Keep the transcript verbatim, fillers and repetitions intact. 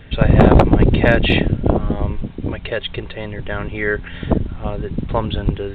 So I have my catch, um, my catch container down here uh, that plumbs into